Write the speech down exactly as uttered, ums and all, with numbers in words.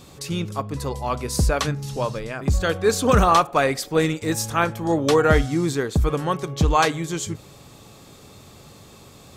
up until August seventh, twelve A M They start this one off by explaining it's time to reward our users. For the month of July, users who